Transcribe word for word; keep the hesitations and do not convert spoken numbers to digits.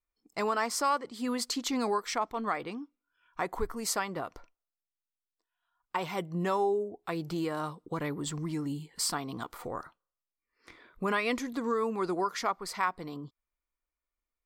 and when I saw that he was teaching a workshop on writing, I quickly signed up. I had no idea what I was really signing up for. When I entered the room where the workshop was happening,